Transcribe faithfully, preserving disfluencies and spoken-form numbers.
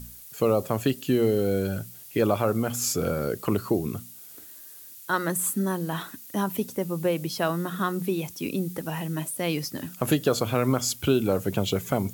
För att han fick ju hela Hermes kollektion. Ja men snälla, han fick det på baby shower, men han vet ju inte vad Hermes är just nu. Han fick alltså Hermes-prylar för kanske femtio